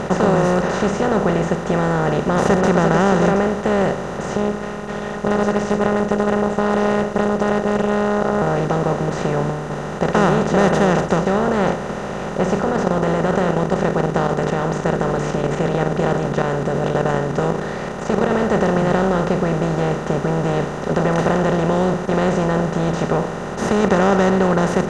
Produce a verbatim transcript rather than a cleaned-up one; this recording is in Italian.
ci siano quelli settimanali, ma settimanali sicuramente sì. Una cosa che sicuramente dovremmo fare è prenotare per uh, il Van Gogh Museum, perché ah, lì c'è una sessione e siccome sono delle date molto frequentate, cioè Amsterdam si, si riempirà di gente per l'evento, sicuramente termineranno anche quei biglietti, quindi dobbiamo prenderli molti mesi in anticipo. Sì, però avendo una settimana